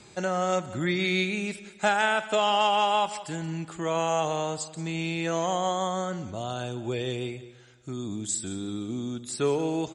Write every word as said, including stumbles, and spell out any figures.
And of grief hath often crossed me on my way, who soothed so